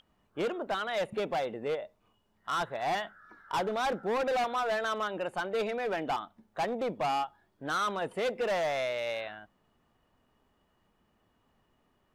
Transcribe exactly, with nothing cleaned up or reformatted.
எறும்பு தானா எஸ்கேப் ஆயிடுது. ஆக அது மாதிரி போடலாமா வேணாமாங்கிற சந்தேகமே வேண்டாம். கண்டிப்பா நாம சேர்க்கிற